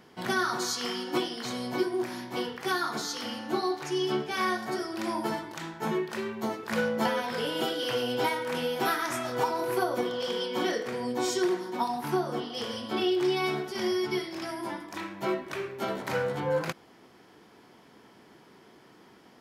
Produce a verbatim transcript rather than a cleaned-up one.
Quand j'ai mes genoux et quand j'ai mon petit cœur tout mou, balayer la terrasse, envoler le bout de chou, envoler les miettes de nous.